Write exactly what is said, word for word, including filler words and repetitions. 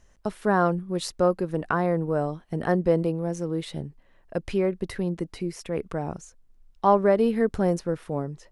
A frown, which spoke of an iron will and unbending resolution, appeared between the two straight brows. Already her plans were formed.